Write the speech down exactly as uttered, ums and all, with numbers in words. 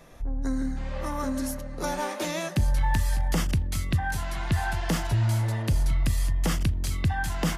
Uh, oh, I'm just what I am.